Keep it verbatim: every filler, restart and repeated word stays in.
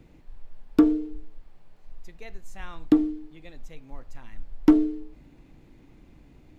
To get it sound, you're gonna take more time.